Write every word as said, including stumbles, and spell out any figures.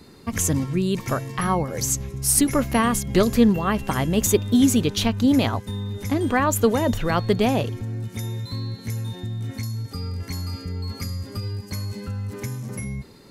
and read for hours. Super fast built-in Wi-Fi makes it easy to check email and browse the web throughout the day.